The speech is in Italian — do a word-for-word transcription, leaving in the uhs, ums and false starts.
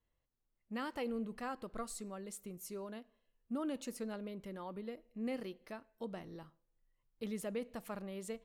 Nata in un ducato prossimo all'estinzione, non eccezionalmente nobile né ricca o bella, Elisabetta Farnese